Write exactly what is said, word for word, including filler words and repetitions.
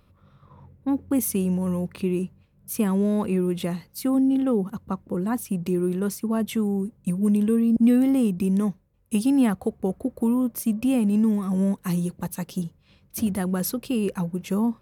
Wọ́n pèsè ìmọ̀ràn òkèèrè ti àwọn èròjà tí ó nílò àpapọ̀ láti dẹ̀rọ ìlọsíwájú ìwúnilórí ní orílẹ̀-èdè náà. Èyí ni àkópọ̀ kúkúrú ti díẹ̀ nínú àwọn àyè pàtàkì ti ìdàgbàsókè àwùjọ.